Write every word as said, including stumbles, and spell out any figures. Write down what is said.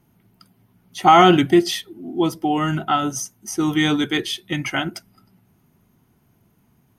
Chara Lupich was born as Sylvia Lupich in Trent.